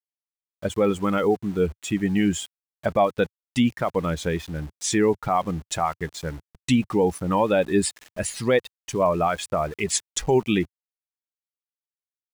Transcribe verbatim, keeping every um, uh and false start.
as well as when I opened the T V news, about that decarbonization and zero carbon targets and degrowth and all that is a threat to our lifestyle. It's totally